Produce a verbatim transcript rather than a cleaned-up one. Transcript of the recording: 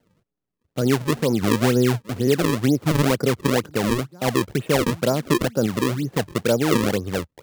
Aniž bychom věděli, že jeden z nich nakročil k tomu, aby přišel do práci a ten druhý se připravuje na rozvod.